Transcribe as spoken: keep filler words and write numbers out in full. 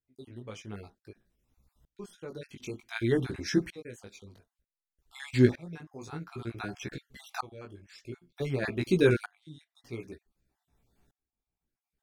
elini başına attı. Bu sırada çiçeklerye dönüşüp yere saçıldı. Büyücü hemen ozan kılığından çıkıp bir tavuğa dönüştü ve yerdeki darıları yiyip bitirdi.